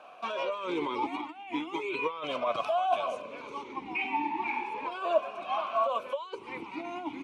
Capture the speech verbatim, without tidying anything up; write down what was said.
On the ground, you motherfucker. You on the ground, you motherfuckers.